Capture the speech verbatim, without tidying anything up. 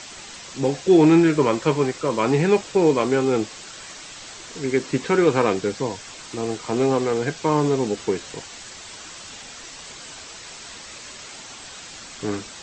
먹고 오는 일도 많다 보니까 많이 해놓고 나면은 이게 뒤처리가 잘 안 돼서 나는 가능하면 햇반으로 먹고 있어. 응.